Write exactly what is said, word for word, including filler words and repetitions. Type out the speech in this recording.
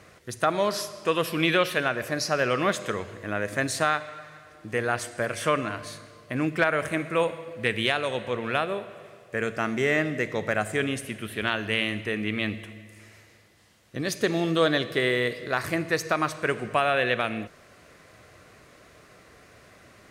Estamos todos unidos en la defensa de lo nuestro, en la defensa de las personas, en un claro ejemplo de diálogo por un lado, pero también de cooperación institucional, de entendimiento. En este mundo en el que la gente está más preocupada de levantar